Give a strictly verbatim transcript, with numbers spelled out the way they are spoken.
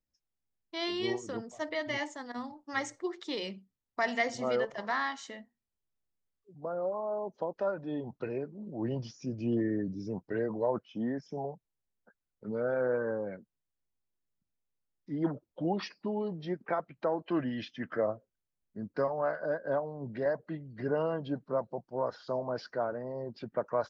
Que do, isso? do Não sabia partido. dessa, não. Mas por quê? Qualidade de vida tá Maior, baixa? maior falta de emprego, o índice de desemprego altíssimo, né? E o custo de capital turística. Então, é, é é um gap grande para a população mais carente, para a classe